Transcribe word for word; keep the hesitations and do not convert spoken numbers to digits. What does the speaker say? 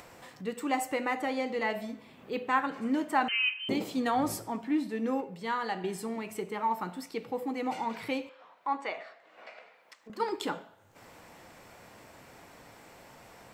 de tout l'aspect matériel de la vie et parle notamment des finances, en plus de nos biens, la maison, et cetera. Enfin, tout ce qui est profondément ancré en terre. Donc,